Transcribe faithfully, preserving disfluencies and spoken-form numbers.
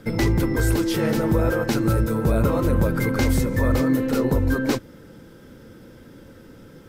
Как будто бы случайно ворота найду вороны, вокруг все вороны, трело